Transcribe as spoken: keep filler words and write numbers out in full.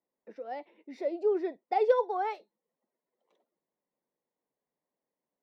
谁谁就是胆小鬼。